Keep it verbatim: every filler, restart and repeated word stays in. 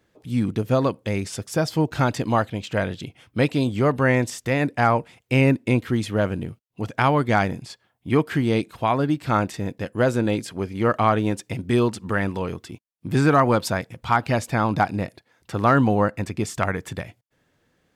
you develop a successful content marketing strategy, making your brand stand out and increase revenue. With our guidance, you'll create quality content that resonates with your audience and builds brand loyalty. Visit our website at podcast town dot net to learn more and to get started today.